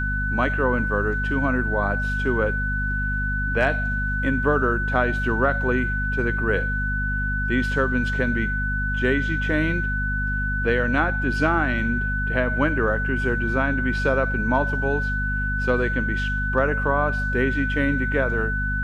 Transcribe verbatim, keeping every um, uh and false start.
microinverter, two hundred watts to it. That inverter ties directly to the grid. These turbines can be daisy chained. They are not designed to have wind directors. They're designed to be set up in multiples so they can be spread across, daisy chained together.